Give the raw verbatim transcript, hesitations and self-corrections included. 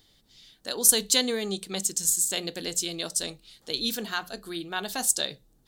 They're also genuinely committed to sustainability and yachting. They even have a green manifesto.